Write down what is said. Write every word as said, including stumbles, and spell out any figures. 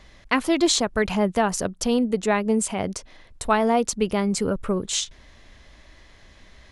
After the shepherd had thus obtained the dragon's head, twilight began to approach.